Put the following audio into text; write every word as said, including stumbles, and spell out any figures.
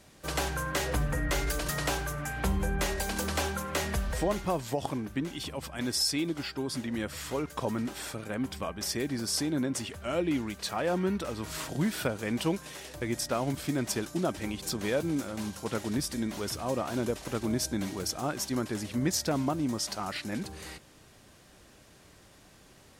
Vor ein paar Wochen bin ich auf eine Szene gestoßen, die mir vollkommen fremd war bisher. Diese Szene nennt sich Early Retirement, also Frühverrentung. Da geht es darum, finanziell unabhängig zu werden. Ähm, Protagonist in den U S A oder einer der Protagonisten in den U S A ist jemand, der sich Mister Money Mustache nennt.